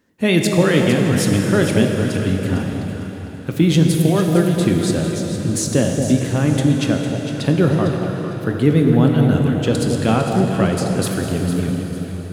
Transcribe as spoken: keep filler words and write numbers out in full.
Hey, it's Corey again with some encouragement to be kind. Ephesians four thirty-two says, "Instead, be kind to each other, tender-hearted, forgiving one another, just as God through Christ has forgiven you."